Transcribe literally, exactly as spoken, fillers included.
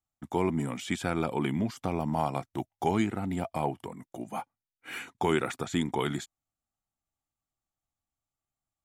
Kolmion sisällä oli mustalla maalattu koiran ja auton kuva. Koirasta sinkoili